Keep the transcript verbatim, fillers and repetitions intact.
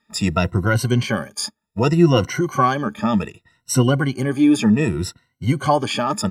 To you by Progressive Insurance. Whether you love true crime or comedy, celebrity interviews or news, you call the shots on